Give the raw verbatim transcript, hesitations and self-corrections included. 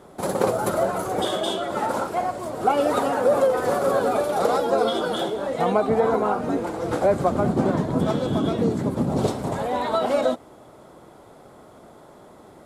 पकड़